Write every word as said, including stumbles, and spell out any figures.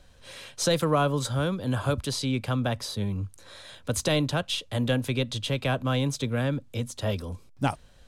Safe arrivals home and hope to see you come back soon. But stay in touch and don't forget to check out my Instagram, it's Tagle. Nou,